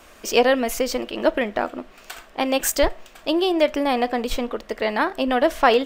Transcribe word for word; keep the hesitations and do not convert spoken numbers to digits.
Error message எனக்கு இங்கே print ஆகணும். அண்ட் நெக்ஸ்ட்டு இங்கே இந்த இடத்துல நான் என்ன கண்டிஷன் கொடுத்துக்கிறேன்னா என்னோட ஃபைல்